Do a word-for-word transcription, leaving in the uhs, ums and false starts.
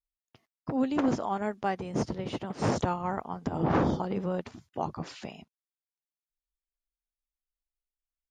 Cooley was honored by the installation of star on the Hollywood Walk of Fame.